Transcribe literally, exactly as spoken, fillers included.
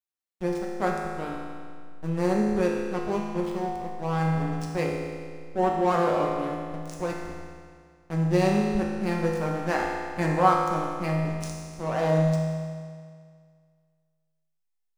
Just across them, and then put a couple of bushels of lime in space, poured water over them, and flaked it. And then put canvas over that, and rocks on the canvas. So add